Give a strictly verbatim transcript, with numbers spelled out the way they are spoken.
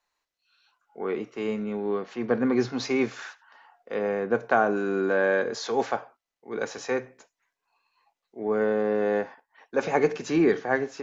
وايه تاني، وفي برنامج اسمه سيف، آه، ده بتاع ال- السقوفة والأساسات و لا، في حاجات كتير، في حاجات